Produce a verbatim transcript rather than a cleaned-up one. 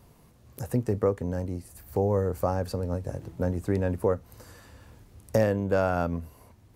I think they broke in ninety-four or five, something like that, ninety-three, ninety-four. And um,